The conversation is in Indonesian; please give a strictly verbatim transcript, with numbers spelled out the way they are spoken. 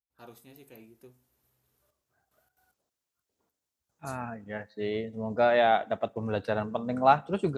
Harusnya sih kayak gitu. Ah, iya sih, semoga ya dapat pembelajaran penting lah. Terus juga